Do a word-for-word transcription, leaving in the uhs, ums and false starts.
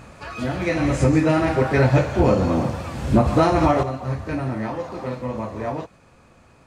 ನಮಗೆ ನಮ್ಮ ಸಂವಿಧಾನ ಕೊಟ್ಟಿರೋ ಹಕ್ಕು ಅದು. ನಾವು ಮತದಾನ ಮಾಡುವಂಥ ಹಕ್ಕನ್ನು ನಾವು ಯಾವತ್ತೂ ಕಳ್ಕೊಳ್ಬಾರ್ದು. ಯಾವತ್ತು